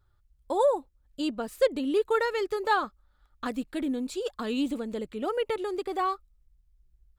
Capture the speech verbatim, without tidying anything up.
ఓ! ఈ బస్సు ఢిల్లీ కూడా వెళ్తుందా? అదిక్కడి నుంచి ఐదు వందల కిలోమీటర్లు ఉంది కదా?